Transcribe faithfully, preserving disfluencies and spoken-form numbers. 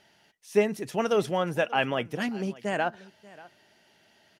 since. It's one of those ones that I'm like, did I make that up?